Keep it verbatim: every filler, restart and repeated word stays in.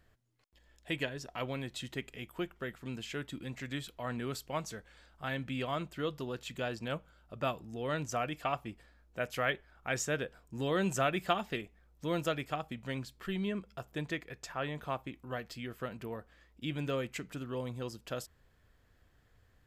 Hey guys, I wanted to take a quick break from the show to introduce our newest sponsor. I am beyond thrilled to let you guys know about Lorenzotti Coffee. That's right, I said it, Lorenzotti Coffee. Lorenzotti Coffee brings premium, authentic Italian coffee right to your front door, even though a trip to the rolling hills of Tuscany